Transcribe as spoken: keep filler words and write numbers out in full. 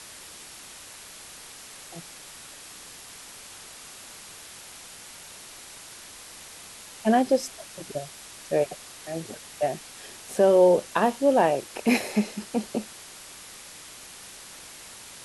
Can I just stop you there? Sorry. Can I stop you there? So I feel like